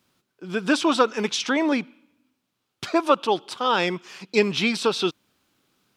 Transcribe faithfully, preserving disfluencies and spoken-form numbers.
This was an extremely pivotal time in Jesus'